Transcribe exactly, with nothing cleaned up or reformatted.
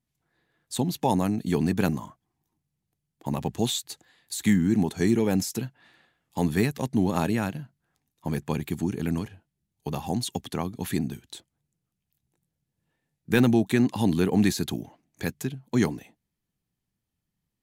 som spaneren Johnny Brenna. Han er på post, skuer mot høyre og venstre, han vet at noe er i gjære, han vet bare ikke hvor eller når, og det er hans oppdrag å finne det ut. Denne boken handler om disse to, Petter og Johnny.